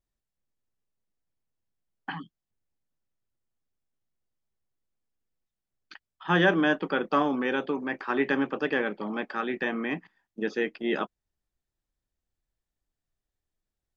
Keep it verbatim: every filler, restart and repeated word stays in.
हाँ यार, मैं तो करता हूँ। मेरा तो मैं खाली टाइम में पता क्या करता हूँ, मैं खाली टाइम में जैसे कि